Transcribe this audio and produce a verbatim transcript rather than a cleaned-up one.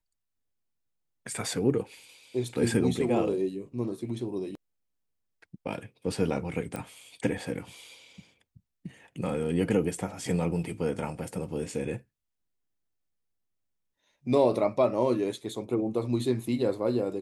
¿Estás seguro? Puede Estoy ser muy seguro complicado, de ¿eh? ello. No, no estoy muy seguro de ello. Vale, pues es la correcta. Tres cero. No, yo creo que estás haciendo algún tipo de trampa. Esto no puede ser, ¿eh? No, trampa no, yo, es que son preguntas muy sencillas, vaya, de